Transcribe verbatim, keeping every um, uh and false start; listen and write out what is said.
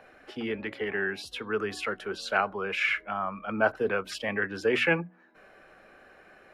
key indicators to really start to establish um, a method of standardization